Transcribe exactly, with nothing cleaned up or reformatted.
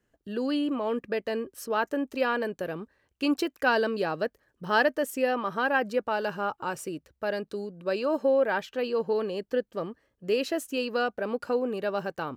Louis Mountbatten स्वातन्त्र्यानन्तरं किञ्चित्कालं यावत् भारतस्य महाराज्यपालः आसीत्, परन्तु द्वयोः राष्ट्रयोः नेतृत्वं देशस्यैव प्रमुखौ निरवहताम्।